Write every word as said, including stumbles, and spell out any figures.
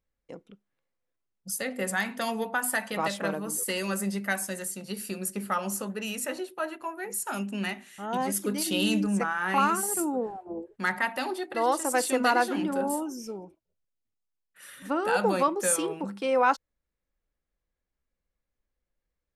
exemplo. Com certeza. Ah, então eu vou passar aqui Eu até acho para você maravilhoso. umas indicações assim de filmes que falam sobre isso e a gente pode ir conversando, né? E Ai, que discutindo delícia! mais. Claro! Marcar até um dia para a gente Nossa, vai assistir ser um deles juntas. maravilhoso. Tá bom, Vamos, vamos sim, então. porque eu acho